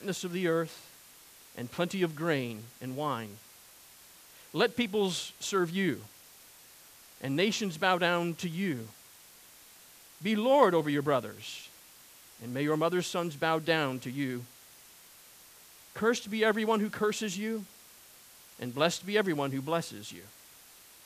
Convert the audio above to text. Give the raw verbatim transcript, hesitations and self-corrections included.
of the earth and plenty of grain and wine. Let peoples serve you, and nations bow down to you. Be Lord over your brothers, and may your mother's sons bow down to you. Cursed be everyone who curses you, and blessed be everyone who blesses you.